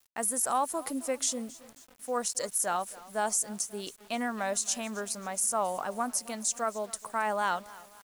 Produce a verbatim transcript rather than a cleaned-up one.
As this awful conviction forced itself thus into the innermost chambers of my soul, I once again struggled to cry aloud,